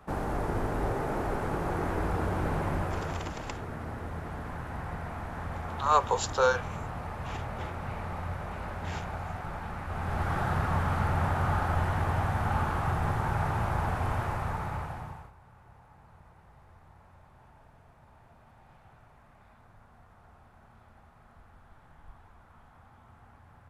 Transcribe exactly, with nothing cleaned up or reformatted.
А, повторь.